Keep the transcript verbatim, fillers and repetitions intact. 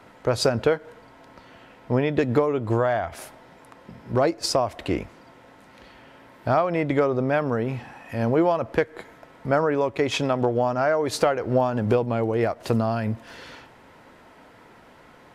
Press enter. We need to go to graph. Right soft key. Now we need to go to the memory, and we want to pick memory location number one. I always start at one and build my way up to nine.